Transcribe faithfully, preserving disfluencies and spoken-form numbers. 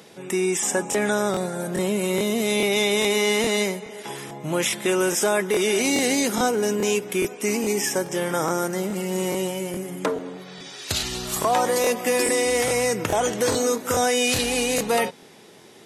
ती सजना ने मुश्किल साडी हल नी कीती सजना ने खौरे केड़े दर्द लुकाई बैठ